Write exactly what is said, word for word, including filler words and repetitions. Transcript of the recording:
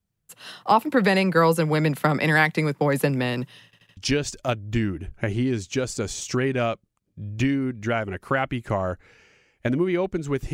often preventing girls and women from interacting with boys and men. Just a dude. He is just a straight up dude driving a crappy car. And the movie opens with